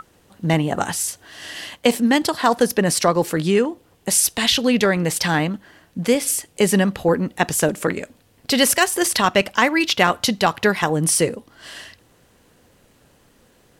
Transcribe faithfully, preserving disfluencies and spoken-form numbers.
many of us. If mental health has been a struggle for you, especially during this time, this is an important episode for you. To discuss this topic, I reached out to Doctor Helen Sue.